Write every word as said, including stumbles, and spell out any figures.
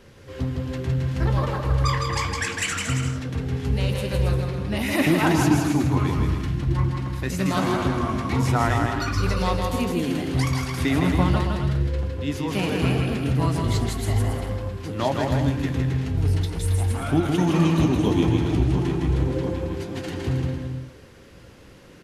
Nee, ik vind het wel. Nee. Festival, design, film, izložbe, nove knjige, kulturni krugovi.